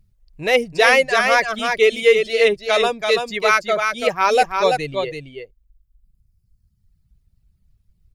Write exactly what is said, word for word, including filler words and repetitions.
नहीं जानि अहाँ की केलिए जे एहि कलम के चिबा क की हालत क देलिए।